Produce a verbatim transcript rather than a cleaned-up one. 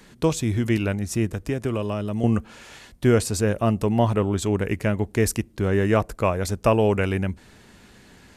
tosi hyvilläni siitä. Tietyllä lailla mun työssä se antoi mahdollisuuden ikään kuin keskittyä ja jatkaa, ja se taloudellinen